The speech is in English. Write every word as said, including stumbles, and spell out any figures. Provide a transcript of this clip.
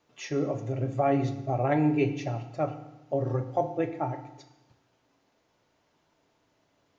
two of the revised Barangay Charter or Republic Act.